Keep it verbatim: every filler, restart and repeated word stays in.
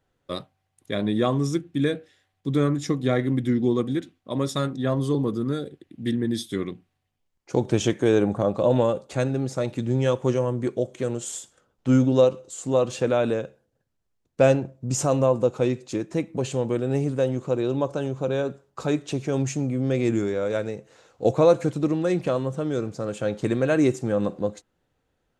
Yani yalnızlık bile bu dönemde çok yaygın bir duygu olabilir. Ama sen yalnız olmadığını bilmeni istiyorum. Çok teşekkür ederim kanka ama kendimi sanki dünya kocaman bir okyanus, duygular, sular, şelale. Ben bir sandalda kayıkçı, tek başıma böyle nehirden yukarıya, ırmaktan yukarıya kayık çekiyormuşum gibime geliyor ya. Yani o kadar kötü durumdayım ki anlatamıyorum sana şu an. Kelimeler yetmiyor anlatmak için.